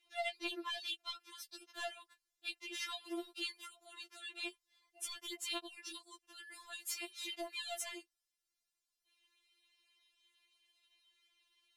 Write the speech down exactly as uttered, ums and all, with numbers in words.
মালিক বা প্রস্তুতকারক একটি সংগ্রহ কেন্দ্র গড়ে তুলবে যাতে যে বর্জ্য উৎপন্ন হয়েছে সেটা নেওয়া যায়।